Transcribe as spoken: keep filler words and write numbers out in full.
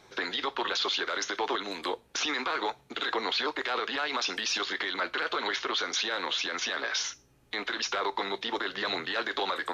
Defendido por las sociedades de todo el mundo, sin embargo, reconoció que cada día hay más indicios de que el maltrato a nuestros ancianos y ancianas. Entrevistado con motivo del Día Mundial de Toma de